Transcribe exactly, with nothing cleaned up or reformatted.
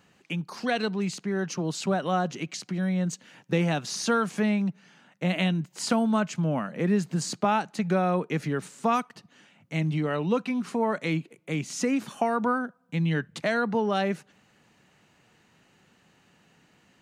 incredibly spiritual Sweat Lodge experience. They have surfing and, and so much more. It is the spot to go if you're fucked and you are looking for a, a safe harbor in your terrible life.